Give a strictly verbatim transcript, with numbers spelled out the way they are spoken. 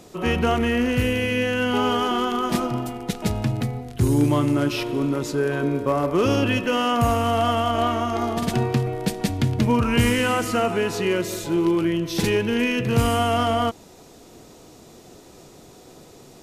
Vida mia, tu mannașcuna sempre verità. Vorrei sapessi a solo ingenuità.